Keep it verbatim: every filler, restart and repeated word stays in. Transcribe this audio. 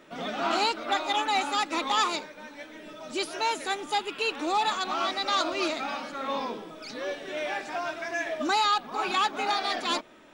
एक प्रकरण ऐसा घटा है जिसमें संसद की घोर अवमानना हुई है। मैं आपको याद दिलाना चाहती